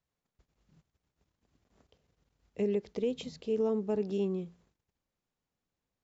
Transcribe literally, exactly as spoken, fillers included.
электрический ламборгини